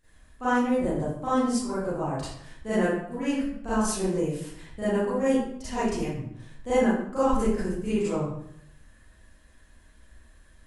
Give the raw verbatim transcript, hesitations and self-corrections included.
Finer than the finest work of art, than a Greek bas-relief, than a great Titian, than a Gothic cathedral.